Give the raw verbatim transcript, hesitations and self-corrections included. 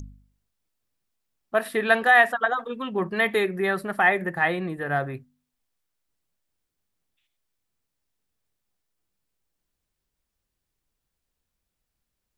पर श्रीलंका ऐसा लगा बिल्कुल घुटने टेक दिए, उसने फाइट दिखाई ही नहीं जरा भी।